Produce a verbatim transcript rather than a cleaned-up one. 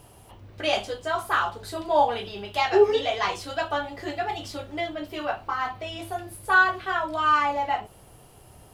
เปลี่ยนชุดเจ้าสาวทุกชั่วโมงเลยดีไหมแกแบบมีหลายๆชุดแบบตอนกลางคืนก็เป็นอีกชุดนึงเป็นฟีลแบบปาร์ตี้สั้นๆฮาวายอะไรแบบ